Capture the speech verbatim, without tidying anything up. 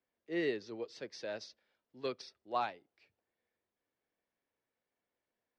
is or what success looks like.